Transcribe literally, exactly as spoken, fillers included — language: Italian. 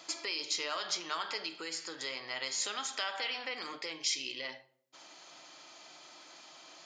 specie oggi note di questo genere sono state rinvenute in Cile.